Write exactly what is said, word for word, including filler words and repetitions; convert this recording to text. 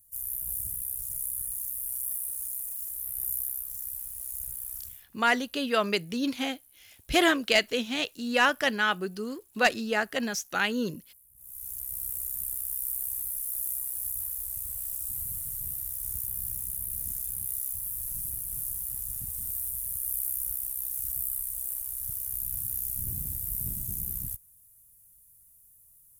مالک یوم الدین ہے. پھر ہم کہتے ہیں ایاک نعبد و ایاک نستعین.